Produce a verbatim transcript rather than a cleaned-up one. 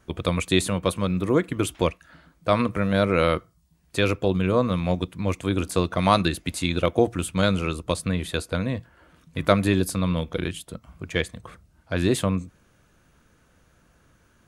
Потому что если мы посмотрим на другой киберспорт, там, например, те же полмиллиона могут, может выиграть целая команда из пяти игроков, плюс менеджеры, запасные и все остальные. И там делится на много количества участников. А здесь он